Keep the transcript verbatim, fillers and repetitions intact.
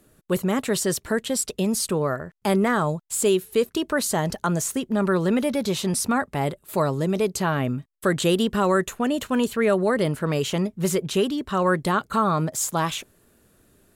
with mattresses purchased in-store. And now, save fifty percent on the Sleep Number Limited Edition Smart Bed for a limited time. For J D Power twenty twenty-three award information, visit j d power dot com slash